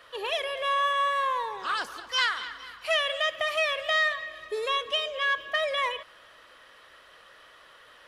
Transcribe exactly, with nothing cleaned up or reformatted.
हेरला आसका हेरला तो हेरला लगे ना पलट